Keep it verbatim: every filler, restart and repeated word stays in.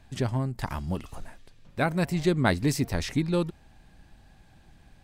جهان تأمل کند. در نتیجه مجلسی تشکیل داد